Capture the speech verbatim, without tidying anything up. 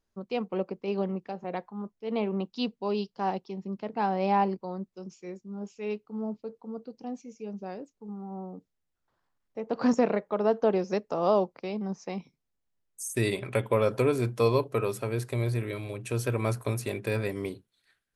mismo tiempo. Lo que te digo, en mi casa era como tener un equipo y cada quien se encargaba de algo. Entonces, no sé cómo fue como tu transición, ¿sabes? Como te tocó hacer recordatorios de todo o qué, no sé. Sí, recordatorios de todo, pero ¿sabes qué me sirvió mucho? Ser más consciente de mí.